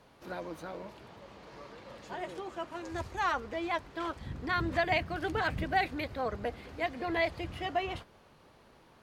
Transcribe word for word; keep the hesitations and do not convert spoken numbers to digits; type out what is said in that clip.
Prawo cało. Ale słucha pan naprawdę, jak to nam daleko, zobaczy, weźmie torbę, jak do nety trzeba jeszcze.